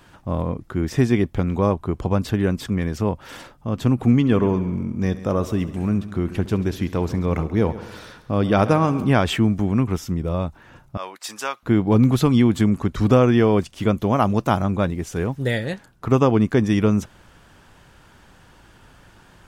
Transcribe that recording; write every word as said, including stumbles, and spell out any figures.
어, 그 세제 개편과 그 법안 처리라는 측면에서 어, 저는 국민 여론에 따라서 이 부분은 그 결정될 수 있다고 생각을 하고요. 어, 야당이 아쉬운 부분은 그렇습니다. 아, 진작 그 원구성 이후 지금 그 두 달여 기간 동안 아무것도 안 한 거 아니겠어요? 네. 그러다 보니까 이제 이런